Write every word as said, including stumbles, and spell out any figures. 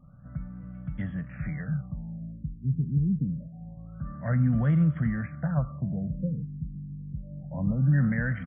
Is it fear? Is it laziness? Are you waiting for your spouse to go first? Or maybe your marriage